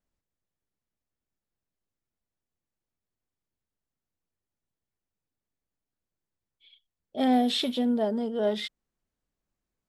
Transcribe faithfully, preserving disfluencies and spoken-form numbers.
嗯，是真的，那个是。